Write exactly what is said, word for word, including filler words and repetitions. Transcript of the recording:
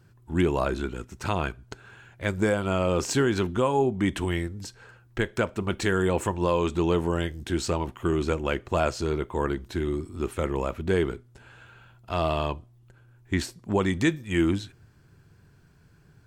realize it at the time. And then a series of go-betweens picked up the material from Lowe's, delivering to some of crews at Lake Placid, according to the federal affidavit. Uh, he's, what he didn't use